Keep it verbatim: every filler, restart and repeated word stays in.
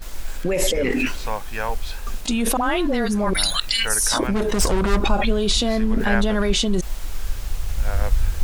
within. Soft yelps. Do you find there's more reluctance with this older population and generation?